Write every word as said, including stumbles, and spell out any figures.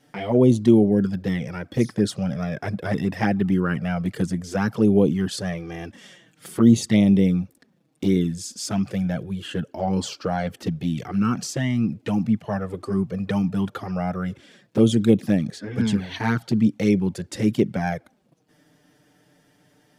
I always do a word of the day, and I picked this one, and I, I, I it had to be right now because exactly what you're saying, man. Freestanding is something that we should all strive to be. I'm not saying don't be part of a group and don't build camaraderie. Those are good things, mm-hmm. but you have to be able to take it back,